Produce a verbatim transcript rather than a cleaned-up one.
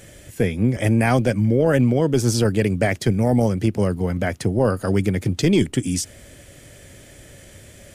thing. And now that more and more businesses are getting back to normal and people are going back to work, are we going to continue to ease